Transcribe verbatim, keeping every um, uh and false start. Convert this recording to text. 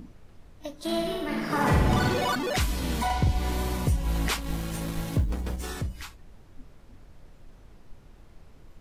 It gave my heart.